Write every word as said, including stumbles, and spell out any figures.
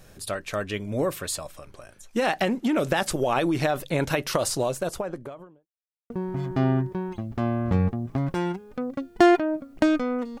start charging more for cell phone plans. Yeah, and, you know, that's why we have antitrust laws. That's why the government...